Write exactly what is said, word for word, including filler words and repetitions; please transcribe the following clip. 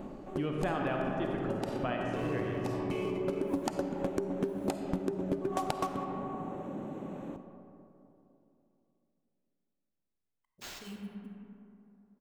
You have found out the difficult spice areas.